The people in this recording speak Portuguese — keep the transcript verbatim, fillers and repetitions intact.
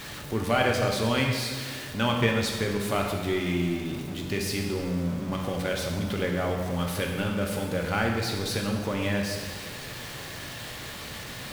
por várias razões, não apenas pelo fato de, de ter sido um, uma conversa muito legal com a Fernanda von der Heide. Se você não conhece,